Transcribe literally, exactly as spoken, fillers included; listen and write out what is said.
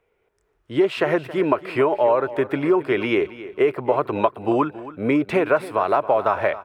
یہ شہد کی مکھیوں اور تتلیوں کے لیے ایک بہت مقبول میٹھے رس والا پودا ہے۔